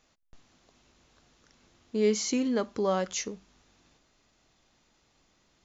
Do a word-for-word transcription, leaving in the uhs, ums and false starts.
я сильно плачу